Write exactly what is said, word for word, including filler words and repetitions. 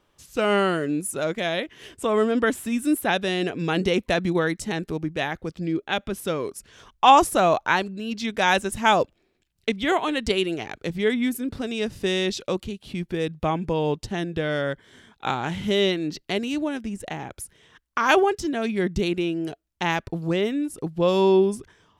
Concerns, okay? So remember, season seven, Monday, February tenth, we'll be back with new episodes. Also, I need you guys' help. If you're on a dating app, if you're using Plenty of Fish, OkCupid, Bumble, Tinder, uh, Hinge, any one of these apps, I want to know your dating app wins, woes,